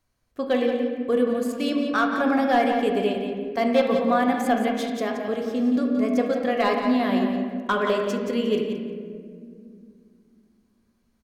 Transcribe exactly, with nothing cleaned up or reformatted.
ുകളിൽ ഒരു മുസ്ലിം ആക്രമണകാരിക്കെതിരെ തന്റെ ബഹുമാനം സംരക്ഷിച്ച ഒരു ഹിന്ദു രജപുത്ര രാജ്ഞിയായി അവളെ ചിത്രീകരിക്കും.